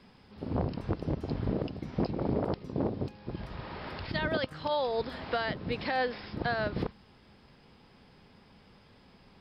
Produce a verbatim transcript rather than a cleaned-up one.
It's not really cold, but because of